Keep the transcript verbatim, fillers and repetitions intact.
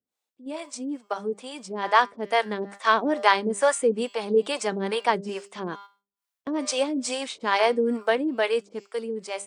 यह जीव बहुत ही ज्यादा खतरनाक था और डायनासोर से भी पहले के जमाने का जीव था। आज यह जीव शायद उन बड़े बड़े छिपकलियों जैसे